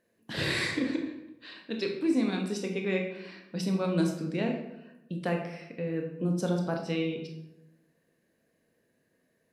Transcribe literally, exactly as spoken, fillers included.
Znaczy, później miałam coś takiego, jak właśnie byłam na studiach i tak no, coraz bardziej